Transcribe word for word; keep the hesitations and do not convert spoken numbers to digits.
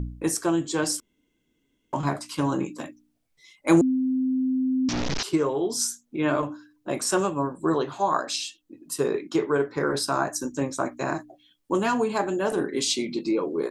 It's going to just don't have to kill anything. And kills, you know, like some of them are really harsh to get rid of parasites and things like that. Well, now we have another issue to deal with.